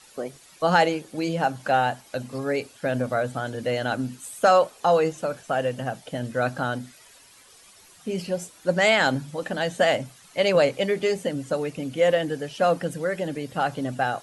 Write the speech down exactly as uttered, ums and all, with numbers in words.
Well, Heidi, we have got a great friend of ours on today, and I'm so always so excited to have Ken Druck on. He's just the man. What can I say? Anyway, introduce him so we can get into the show, because we're going to be talking about